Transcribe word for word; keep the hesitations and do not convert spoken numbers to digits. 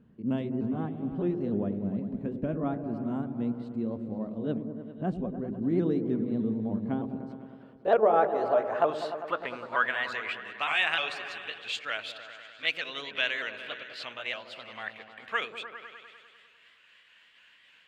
night is not completely a white night because Bedrock does not make steel for a living. That's what would really give me a little more confidence. Bedrock is like a house flipping organization. They buy a house that's a bit distressed, make it a little better, and flip it to somebody else when the market improves.